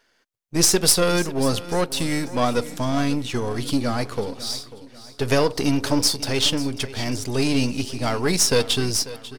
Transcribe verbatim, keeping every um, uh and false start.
This episode was brought to you by the Find Your Ikigai course, developed in consultation with Japan's leading Ikigai researchers